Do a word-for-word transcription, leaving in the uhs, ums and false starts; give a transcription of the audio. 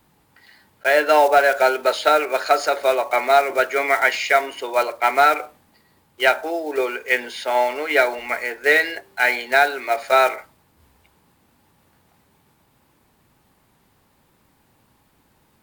فإذا برق البصر وخسف القمر وجمع الشمس والقمر يقول الإنسان يومئذ أين المفر.